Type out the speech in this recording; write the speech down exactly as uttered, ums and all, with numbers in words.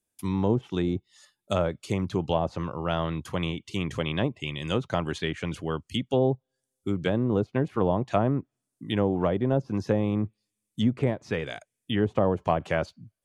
mostly uh, came to a blossom around twenty eighteen, twenty nineteen. And those conversations were people who'd been listeners for a long time, you know, writing us and saying, you can't say that. Your Star Wars podcast